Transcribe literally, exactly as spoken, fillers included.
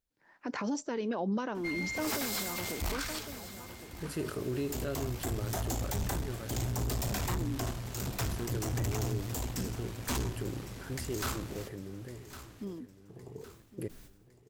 한 다섯 살이면 엄마랑 일상적인 대화가 될 때? 그치, 그 우리 딸은 좀 많이 좀 많이 생겨가지고 음. 일상적인 대화는 그래서 좀 한시에 준비가 됐는데 음. 어, 이게